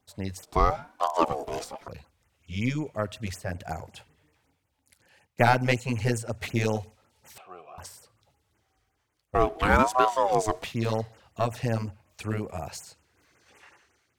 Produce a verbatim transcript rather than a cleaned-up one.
needs to live basically. You are to be sent out. God making his appeal through us. Or God is making his appeal of him through us.